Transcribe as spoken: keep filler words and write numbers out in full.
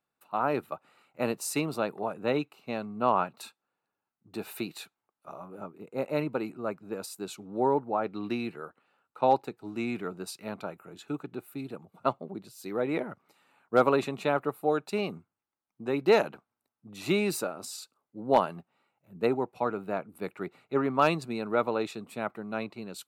five. And it seems like what they cannot defeat uh, anybody like this, this worldwide leader, cultic leader, this Antichrist. Who could defeat him? Well, we just see right here. Revelation chapter fourteen. They did. Jesus won, and they were part of that victory. It reminds me in Revelation chapter nineteen, as